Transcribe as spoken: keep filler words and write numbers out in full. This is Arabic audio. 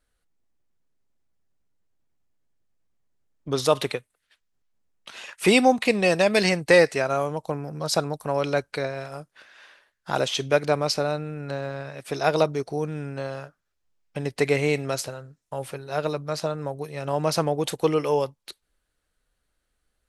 بالظبط كده. في ممكن نعمل هنتات، يعني أنا ممكن مثلا ممكن اقول لك آه، على الشباك ده مثلا آه، في الاغلب بيكون آه، من اتجاهين مثلا، او في الاغلب مثلا موجود، يعني هو مثلا موجود في كل الاوض.